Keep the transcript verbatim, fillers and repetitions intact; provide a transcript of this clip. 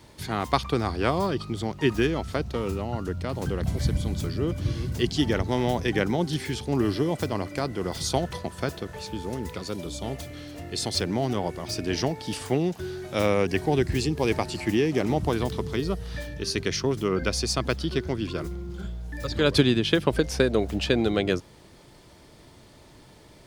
fait un partenariat et qui nous ont aidés en fait dans le cadre de la conception de ce jeu et qui également, également diffuseront le jeu en fait dans le cadre de leur centre en fait puisqu'ils ont une quinzaine de centres essentiellement en Europe. Alors c'est des gens qui font euh, des cours de cuisine pour des particuliers, également pour des entreprises et c'est quelque chose de, d'assez sympathique et convivial. Parce que l'Atelier des Chefs en fait c'est donc une chaîne de magasins